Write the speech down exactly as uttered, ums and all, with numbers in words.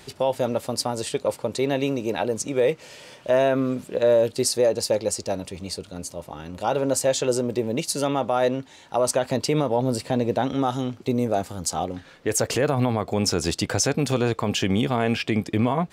Ich brauche, wir haben davon zwanzig Stück auf Container liegen, die gehen alle ins eBay. Ähm, äh, das Werk, das Werk lässt sich da natürlich nicht so ganz drauf ein. Gerade wenn das Hersteller sind, mit denen wir nicht zusammenarbeiten, aber es ist gar kein Thema, braucht man sich keine Gedanken machen, die nehmen wir einfach in Zahlung. Jetzt erklär doch nochmal grundsätzlich, die Kassettentoilette kommt Chemie rein, stinkt immer.